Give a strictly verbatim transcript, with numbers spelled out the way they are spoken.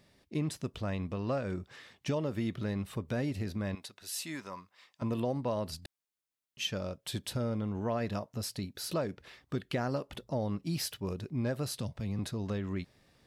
into the plain below. John of Ibelin forbade his men to pursue them, and the Lombards to turn and ride up the steep slope, but galloped on eastward, never stopping until they reached